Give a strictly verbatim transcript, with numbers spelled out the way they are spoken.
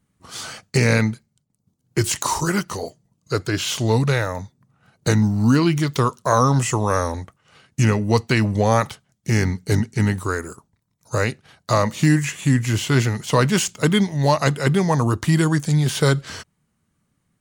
And it's critical that they slow down and really get their arms around, you know, what they want in an integrator, right? Um, huge, huge decision. So I just, I didn't want, I, I didn't want to repeat everything you said.